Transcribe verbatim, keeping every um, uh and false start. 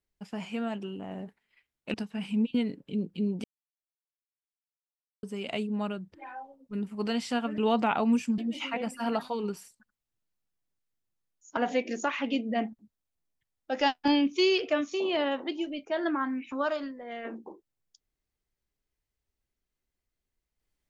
متفهمة ال متفهمين إن إن دي زي أي مرض، وإن فقدان الشغف الوضع أو مش دي مش حاجة سهلة خالص. على فكرة صح جدا. فكان في كان في فيديو بيتكلم عن حوار ال